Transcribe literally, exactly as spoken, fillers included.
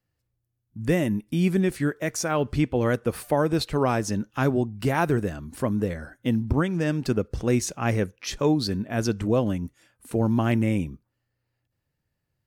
Then, even if your exiled people are at the farthest horizon, I will gather them from there and bring them to the place I have chosen as a dwelling for my name.